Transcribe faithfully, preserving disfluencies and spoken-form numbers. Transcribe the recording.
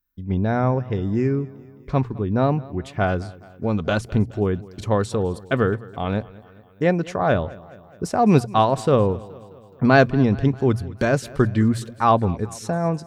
Feed Me Now, Hey You, Comfortably Numb, which has one of the best Pink Floyd guitar solos ever on it, and The Trial. This album is also, in my opinion, Pink Floyd's best produced album. It sounds